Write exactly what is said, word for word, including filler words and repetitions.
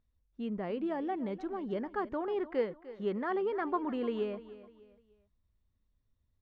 இந்த ஐடியா எல்லாம் நிஜமா எனக்கா தோணி இருக்கு? என்னாலயே நம்ப முடியலையே.